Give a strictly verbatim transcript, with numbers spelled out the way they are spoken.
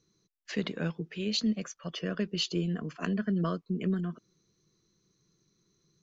Für die europäischen Exporteure bestehen auf anderen Märkten immer noch